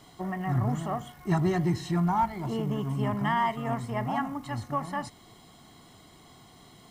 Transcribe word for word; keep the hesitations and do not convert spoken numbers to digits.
volúmenes uh-huh. rusos. Y había diccionarios. Y diccionarios, y había muchas cosas.